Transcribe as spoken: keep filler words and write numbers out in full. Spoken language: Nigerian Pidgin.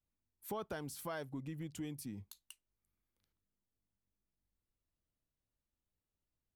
four times five go give you twenty.